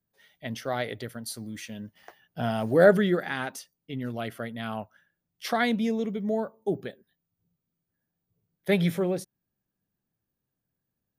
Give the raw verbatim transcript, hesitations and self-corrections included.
and try a different solution. Uh, wherever you're at in your life right now, try and be a little bit more open. Thank you for listening.